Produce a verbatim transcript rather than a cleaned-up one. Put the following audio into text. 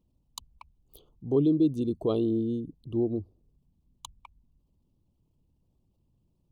Bolimbe jili kwai duomo.